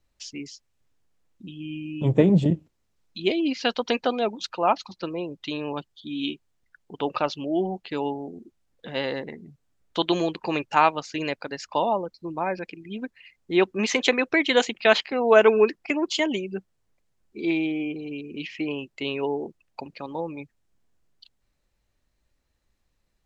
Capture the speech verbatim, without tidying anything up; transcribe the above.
E, Entendi. e é isso, eu tô tentando em alguns clássicos também. Tenho aqui o Dom Casmurro, que eu é, todo mundo comentava assim na época da escola, e tudo mais, aquele livro. E eu me sentia meio perdido assim, porque eu acho que eu era o único que não tinha lido. E, enfim, tem o, como que é o nome?